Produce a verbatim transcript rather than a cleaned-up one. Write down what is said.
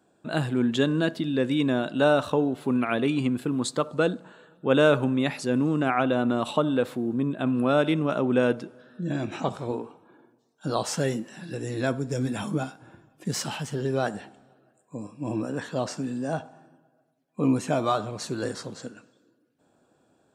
أهل الجنة الذين لا خوف عليهم في المستقبل ولا هم يحزنون على ما خلفوا من أموال وأولاد. نعم، حققوا الأصلين الذين لا بد منهما في صحة العبادة، وهما الإخلاص لله والمتابعة لرسول الله صلى الله عليه وسلم.